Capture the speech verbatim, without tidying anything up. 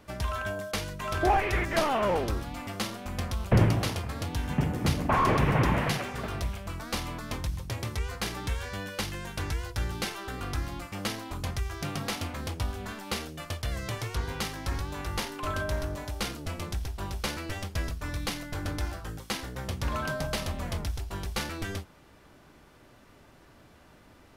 Way to go!